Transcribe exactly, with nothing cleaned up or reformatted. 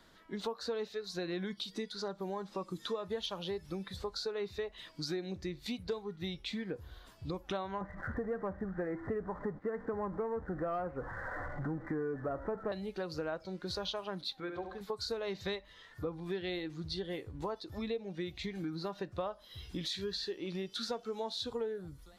Une fois que cela est fait, vous allez le quitter tout simplement une fois que tout a bien chargé. Donc une fois que cela est fait, vous allez monter vite dans votre véhicule. Donc là maintenant, si tout est bien passé, vous allez téléporter directement dans votre garage. Donc euh, bah pas de panique, là vous allez attendre que ça charge un petit peu. Donc une fois que cela est fait, bah vous verrez, vous direz what, où il est mon véhicule, mais vous en faites pas. Il, il est tout simplement sur le